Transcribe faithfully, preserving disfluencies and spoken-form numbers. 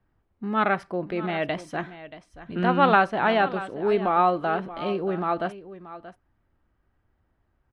Marraskuun pimeydessä. Marraskuun pimeydessä. Niin mm. tavallaan se ajatus uima-altaasta, ei uima-altaasta,